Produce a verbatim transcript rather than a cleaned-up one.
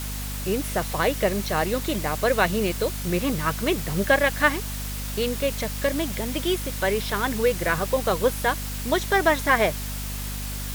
इन सफाई कर्मचारियों की लापरवाही ने तो मेरे नाक में दम कर रखा है। इनके चक्कर में गंदगी से परेशान हुए ग्राहकों का गुस्सा मुझ पर बरसा है।